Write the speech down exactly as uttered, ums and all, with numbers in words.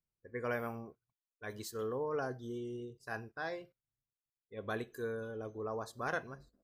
Tapi kalau emang lagi slow, lagi santai, ya balik ke lagu lawas barat, Mas.